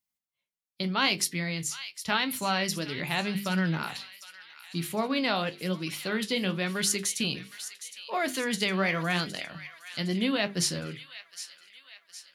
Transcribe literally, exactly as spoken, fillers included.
In my experience, time flies whether you're having fun or not. Before we know it, it'll be Thursday, November sixteenth, or Thursday right around there, and the new episode